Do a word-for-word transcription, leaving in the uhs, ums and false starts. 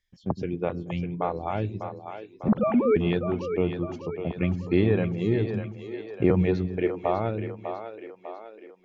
Industrializados vêm em embalagens, a maioria dos produtos eu compro em feira mesmo, eu mesmo preparo.